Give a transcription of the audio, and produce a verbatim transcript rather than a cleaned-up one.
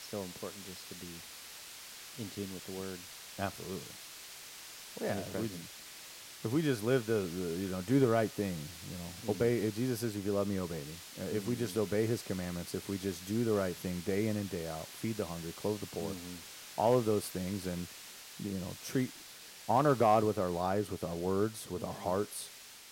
so important just to be in tune with the Word. Absolutely. Well, yeah. If we, if we just live the, the, you know, do the right thing, you know, mm-hmm. obey. If Jesus says, "If you love me, obey me." Uh, mm-hmm. If we just obey His commandments, if we just do the right thing day in and day out, feed the hungry, clothe the poor, mm-hmm. all of those things, and you know, treat, honor God with our lives, with our words, with our hearts,